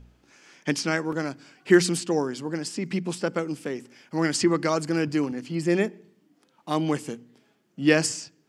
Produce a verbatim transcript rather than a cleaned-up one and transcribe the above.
And tonight we're going to hear some stories. We're going to see people step out in faith. And we're going to see what God's going to do. And if he's in it, I'm with it. Yes,